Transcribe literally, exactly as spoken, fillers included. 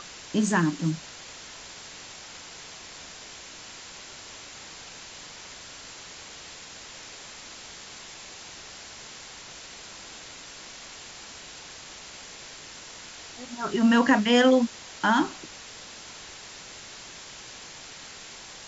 Exato. E o meu cabelo. Hã?